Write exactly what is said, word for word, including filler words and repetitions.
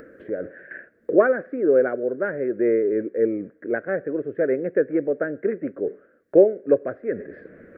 social. ¿Cuál ha sido el abordaje de el, el, la Caja de Seguro Social en este tiempo tan crítico con los pacientes?